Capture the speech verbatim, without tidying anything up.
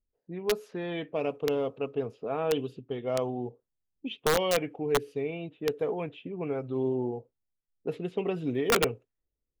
Se você parar para pensar e você pegar o histórico, o recente e até o antigo, né, do, da seleção brasileira,